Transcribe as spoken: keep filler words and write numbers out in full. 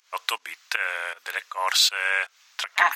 otto bit delle corse tra